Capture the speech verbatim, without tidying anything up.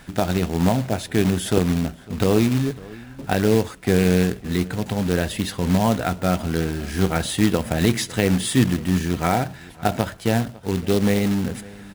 par les romans parce que nous sommes d'Oil, alors que les cantons de la Suisse romande, à part le Jura sud, enfin l'extrême sud du Jura, appartient au domaine